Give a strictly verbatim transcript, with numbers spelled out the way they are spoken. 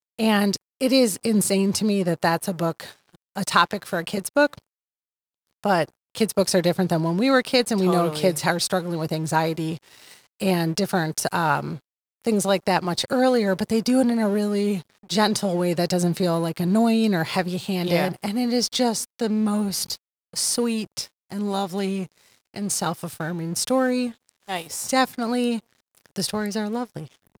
And it is insane to me that that's a book, a topic for a kid's book. But kids' books are different than when we were kids, and we totally. know kids are struggling with anxiety and different um, things like that much earlier, but they do it in a really gentle way that doesn't feel like annoying or heavy-handed. Yeah. And it is just the most sweet and lovely and self-affirming story. Nice. Definitely. The stories are lovely.